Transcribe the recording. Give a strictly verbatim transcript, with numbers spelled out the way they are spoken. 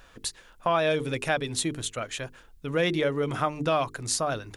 High over the cabin superstructure, the radio room hung dark and silent.